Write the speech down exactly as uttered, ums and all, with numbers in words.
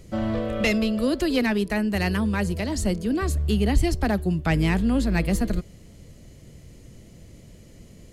Benvingut, oient habitant de la nau màgica a les set llunes, i gràcies per acompanyar-nos en aquesta